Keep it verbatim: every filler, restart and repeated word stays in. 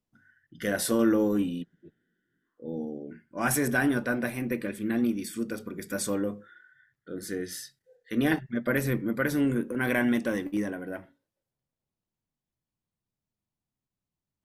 y quedas solo y o, o haces daño a tanta gente que al final ni disfrutas porque estás solo. Entonces, genial, me parece, me parece un- una gran meta de vida, la verdad.